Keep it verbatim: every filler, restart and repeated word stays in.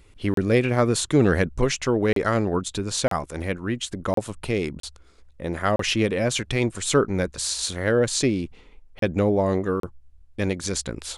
He related how the schooner had pushed her way onwards to the south and had reached the Gulf of Cabes, and how she had ascertained for certain that the Sahara Sea had no longer in existence.